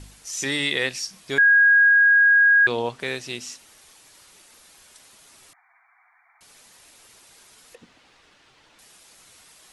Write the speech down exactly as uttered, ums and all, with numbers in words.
Sí, es. Yo digo, ¿vos qué decís?